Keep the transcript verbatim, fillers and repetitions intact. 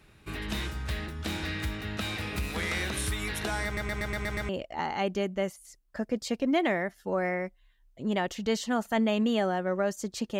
I did this cook a chicken dinner for, you know, traditional Sunday meal of a roasted chicken